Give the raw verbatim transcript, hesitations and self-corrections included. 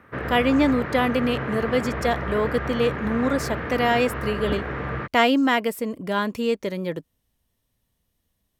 കഴിഞ്ഞ നൂറ്റാണ്ടിനെ നിർവചിച്ച ലോകത്തിലെ നൂറ് ശക്തരായ സ്ത്രീകളിൽ ടൈം മാഗസിൻ ഗാന്ധിയെ തിരഞ്ഞെടുത്തു.